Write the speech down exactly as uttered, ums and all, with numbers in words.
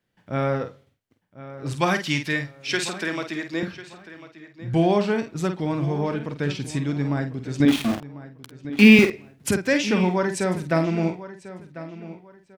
збагатіти, щось отримати від них. Божий закон говорить про те, що ці люди мають бути знищені. І це те, що говориться в даному